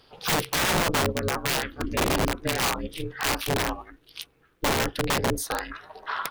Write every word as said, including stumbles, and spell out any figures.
Keep all of you will arrive at the end of the hall in half an hour. You have to get inside.